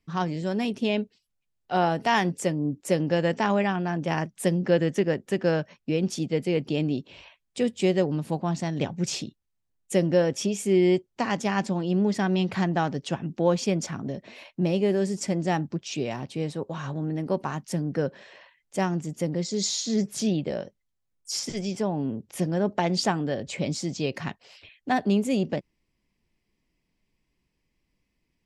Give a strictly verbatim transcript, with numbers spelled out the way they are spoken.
好奇说那天呃，当然整整个的大会让大家整个的这个这个圆寂的这个典礼，就觉得我们佛光山了不起。整个其实大家从荧幕上面看到的转播现场的每一个都是称赞不绝啊，觉得说哇，我们能够把整个这样子，整个是世纪的世纪这种整个都搬上的全世界看。那您自己本